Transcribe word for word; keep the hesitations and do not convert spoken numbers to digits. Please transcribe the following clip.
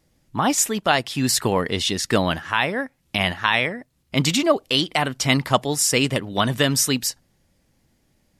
My Sleep I Q score is just going higher and higher. And did you know eight out of ten couples say that one of them sleeps